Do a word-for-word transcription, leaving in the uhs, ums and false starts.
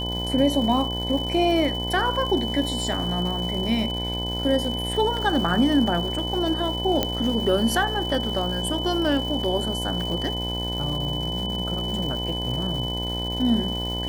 그래서 막 그렇게 짜다고 느껴지지 않아, 나한테는. 그래서 소금 간을 많이는 말고 조금은 하고, 그리고 면 삶을 때도 나는 소금을 꼭 넣어서 삶거든? 어, 그럼 좀 낫겠구나. 음.